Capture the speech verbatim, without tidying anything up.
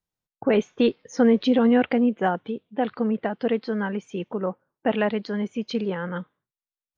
Questi sono i gironi organizzati dal Comitato Regionale Siculo per la regione siciliana.